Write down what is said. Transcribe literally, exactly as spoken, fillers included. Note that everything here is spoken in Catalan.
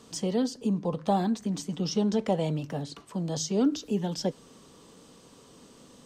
financeres importants d'institucions acadèmiques, fundacions i del sector.